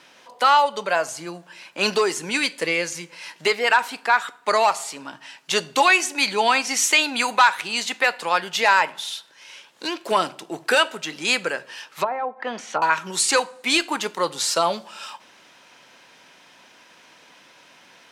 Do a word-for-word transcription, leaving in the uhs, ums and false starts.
Total do Brasil, em dois mil e treze, deverá ficar próxima de dois milhões e cem mil barris de petróleo diários, enquanto o Campo de Libra vai alcançar, no seu pico de produção,